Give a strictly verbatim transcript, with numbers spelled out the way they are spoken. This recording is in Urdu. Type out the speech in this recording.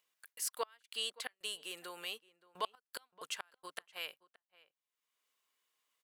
اسکواش کی ٹھنڈی گیندوں میں بہت کم اچھال ہوتا ہے۔